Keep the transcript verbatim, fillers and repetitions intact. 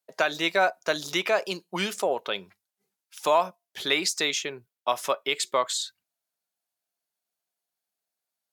der ligger, der ligger en udfordring for PlayStation og for Xbox